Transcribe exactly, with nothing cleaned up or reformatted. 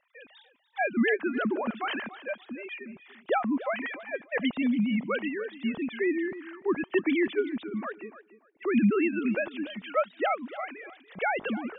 As America's number one finance destination, Yahoo Finance has everything you need, whether you're a seasoned trader or just dipping your toes into the market. Join the millions of investors who trust Yahoo Finance. Guide them on their